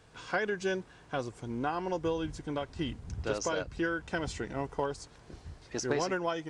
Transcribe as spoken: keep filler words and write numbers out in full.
Hydrogen has a phenomenal ability to conduct heat, Does just by that. pure chemistry. And of course, if you're wondering why you can